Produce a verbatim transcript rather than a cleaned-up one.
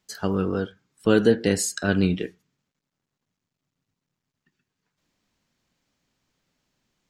However, further tests are needed.